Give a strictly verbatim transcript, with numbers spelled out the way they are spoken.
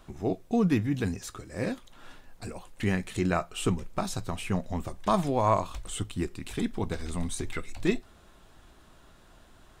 nouveau au début de l'année scolaire. Alors, tu inscris là ce mot de passe. Attention, on ne va pas voir ce qui est écrit pour des raisons de sécurité.